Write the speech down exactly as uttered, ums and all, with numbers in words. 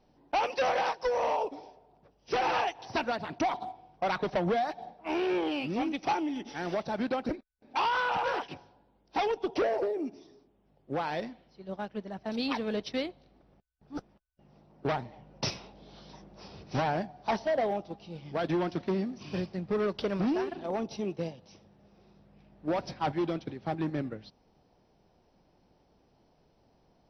Amdoraku! Yes! Stand right and talk. Oracle from where? Mm, mm. From the family. And what have you done to him? Ah! I want to kill him. Why? Je suis l'oracle de la famille, je veux le tuer. Why? Why? I said I want to kill him. Why do you want to kill him? Hmm? I want him dead. What have you done to the family members?